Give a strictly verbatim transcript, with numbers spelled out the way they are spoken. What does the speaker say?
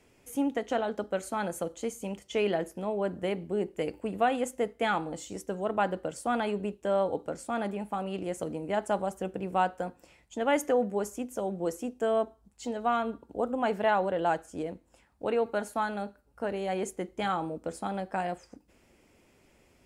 simte cealaltă persoană sau ce simt ceilalți nouă de bâte. Cuiva este teamă și este vorba de persoana iubită, o persoană din familie sau din viața voastră privată. Cineva este obosit sau obosită, cineva ori nu mai vrea o relație, ori e o persoană căreia este teamă, o persoană care